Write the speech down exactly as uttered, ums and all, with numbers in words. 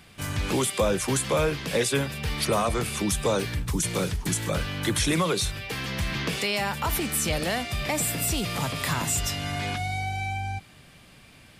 Fußball, Fußball, esse, schlafe, Fußball, Fußball, Fußball. Gibt's Schlimmeres? Der offizielle S C-Podcast.